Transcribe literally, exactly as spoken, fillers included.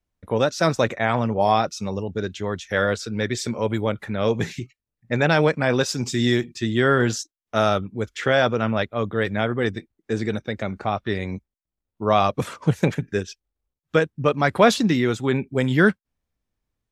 Well, that sounds like Alan Watts and a little bit of George Harrison, maybe some Obi-Wan Kenobi. And then I went and I listened to you, to yours um, with Trev, and I'm like, oh, great. Now everybody th- is going to think I'm copying Rob with this. But, but my question to you is when, when you're